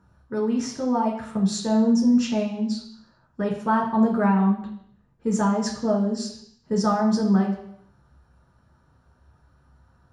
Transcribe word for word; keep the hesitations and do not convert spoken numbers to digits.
Released alike from stones and chains, lay flat on the ground, his eyes closed, his arms and legs